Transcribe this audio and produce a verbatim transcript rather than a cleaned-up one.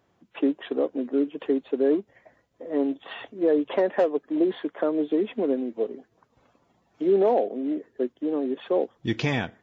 pukes it up and regurgitates it out. And, yeah, you can't have a lucid conversation with anybody. You know, you, like, you know yourself. You can't.